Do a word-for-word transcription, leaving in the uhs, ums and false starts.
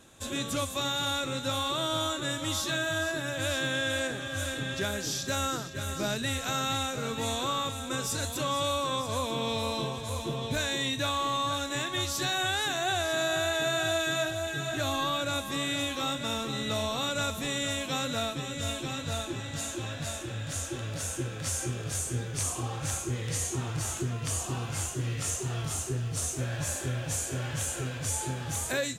بی تو فردا نمیشه گشتم ولی ارباب مثل تو پیدا نمیشه یا رفیق من لا رفیق له ای